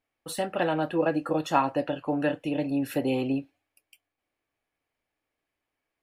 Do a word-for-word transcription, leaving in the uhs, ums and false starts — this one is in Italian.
sempre la natura di crociate per convertire gli infedeli.